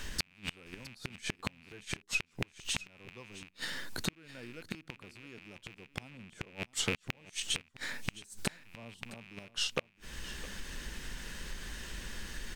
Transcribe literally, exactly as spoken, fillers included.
w zbliżającym się Kongresie Przeszłości Narodowej, który najlepiej pokazuje, dlaczego pamięć o przeszłości jest tak ważna dla kształtu